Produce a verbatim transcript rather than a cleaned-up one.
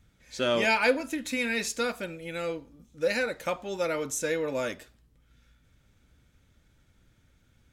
So yeah, I went through T N A stuff, and you know, they had a couple that I would say were like